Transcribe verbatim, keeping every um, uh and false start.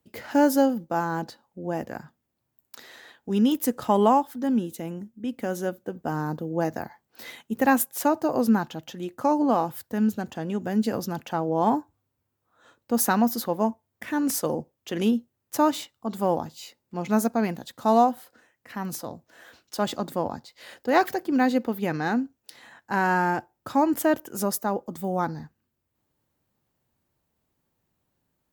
because of bad weather. We need to call off the meeting because of the bad weather. I teraz co to oznacza? Czyli call off w tym znaczeniu będzie oznaczało to samo co słowo cancel, czyli coś odwołać. Można zapamiętać. Call off, cancel. Coś odwołać. To jak w takim razie powiemy, e, koncert został odwołany.